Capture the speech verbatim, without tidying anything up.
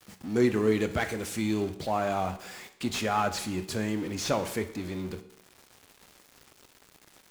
meter eater, back in the field player, gets yards for your team, and he's so effective in the